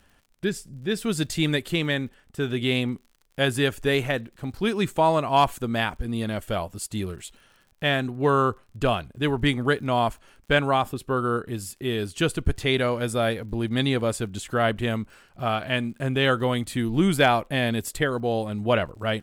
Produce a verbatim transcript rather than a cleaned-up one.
This this was a team that came into the game as if they had completely fallen off the map in the N F L, the Steelers, and were done. They were being written off. Ben Roethlisberger is is just a potato, as I believe many of us have described him, uh, and, and they are going to lose out, and it's terrible and whatever, right?